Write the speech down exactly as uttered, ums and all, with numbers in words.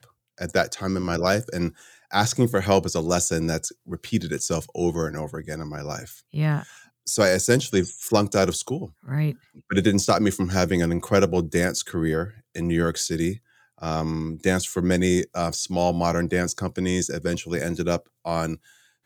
at that time in my life. And asking for help is a lesson that's repeated itself over and over again in my life. Yeah. So I essentially flunked out of school. Right. But it didn't stop me from having an incredible dance career in New York City. Um, danced for many uh, small modern dance companies, eventually ended up on